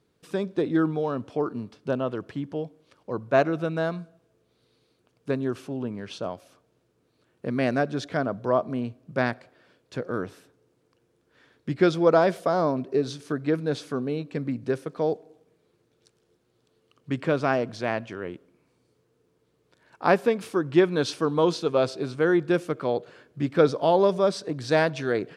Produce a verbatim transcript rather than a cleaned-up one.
think that you're more important than other people or better than them, then you're fooling yourself. And man, that just kind of brought me back to earth. Because what I've found is forgiveness for me can be difficult because I exaggerate. I think forgiveness for most of us is very difficult because all of us exaggerate.